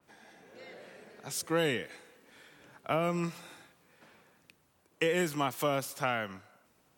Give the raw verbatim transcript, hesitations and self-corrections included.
That's great. Um, it is my first time